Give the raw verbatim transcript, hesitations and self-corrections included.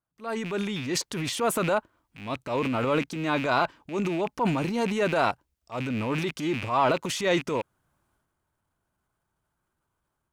Employee ಬಲ್ಲಿ ಎಷ್ಟ್ ವಿಶ್ವಾಸದ ಮತ್ ಅವ್ರ್ ನಡವಳಿಕಿನ್ಯಾಗ ಒಂದ್ ಒಪ್ಪ ಮರ್ಯಾದಿ ಅದ, ಅದ್ ನೋಡ್ಲಿಕ್ಕಿ ಭಾಳ ಖುಷಿ ಆಯ್ತು.